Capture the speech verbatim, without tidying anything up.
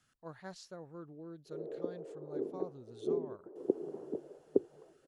Or hast thou heard words unkind from thy father the Tsar?